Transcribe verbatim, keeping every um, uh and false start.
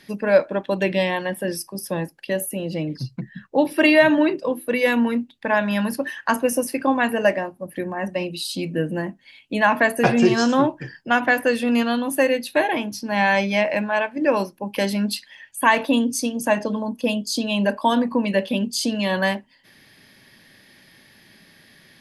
para para poder ganhar nessas discussões, porque assim, gente, o frio é muito, o frio é muito, para mim é muito, as pessoas ficam mais elegantes no frio, mais bem vestidas, né? E na festa junina não, na festa junina não seria diferente, né? Aí é, é maravilhoso, porque a gente sai quentinho, sai todo mundo quentinho, ainda come comida quentinha, né?